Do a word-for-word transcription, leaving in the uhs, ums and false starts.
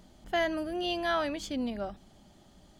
แฟนมึงก็งี่เง่ายังไม่ชินอีกเหรอ